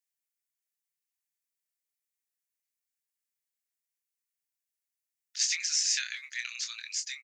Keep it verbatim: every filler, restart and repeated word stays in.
Das Ding ist, es ist ja irgendwie in unseren Instinkten